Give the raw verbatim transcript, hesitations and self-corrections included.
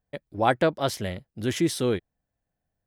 वांटप आसलें, जशी सोय